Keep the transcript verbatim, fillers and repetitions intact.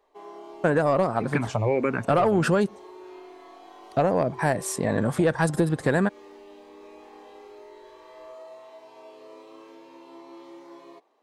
ده اراء على فكره، عشان هو بدا اراء وشويه اراء وابحاث. يعني لو في ابحاث بتثبت كلامك